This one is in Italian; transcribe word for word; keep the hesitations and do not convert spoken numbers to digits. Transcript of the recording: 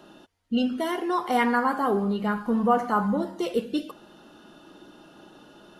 L'interno è a navata unica con volta a botte e piccolo